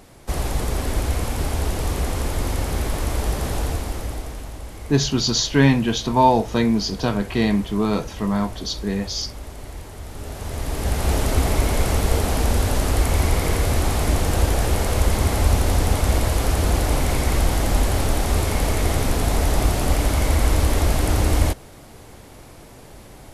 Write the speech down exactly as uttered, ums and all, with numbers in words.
This was the strangest of all things that ever came to Earth from outer space.